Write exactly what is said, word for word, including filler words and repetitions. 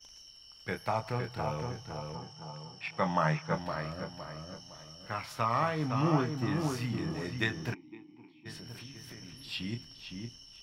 pe tatăl tău și pe maică maică ca să ai multe zile de trăit, să fii fericit